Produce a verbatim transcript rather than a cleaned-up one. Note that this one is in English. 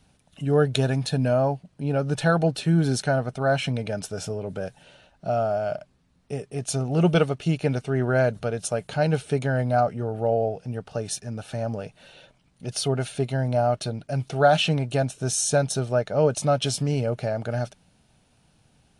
you're getting to know, you know, the Terrible Twos is kind of a thrashing against this a little bit. Uh, it, it's a little bit of a peek into Three Red, but it's like kind of figuring out your role and your place in the family. It's sort of figuring out and, and thrashing against this sense of like, oh, it's not just me. Okay, I'm going to have to